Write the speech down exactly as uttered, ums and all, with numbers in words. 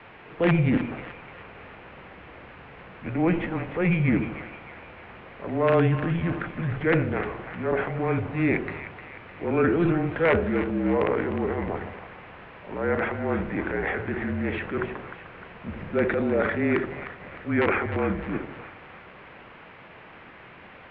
طيب، من وجه طيب، الله يطيبك بالجنة، يرحم والديك، والله العود ممتاز يا أبو عمر، الله يرحم والديك. أنا حبيت إني أشكرك، جزاك الله خير ويرحم والديك.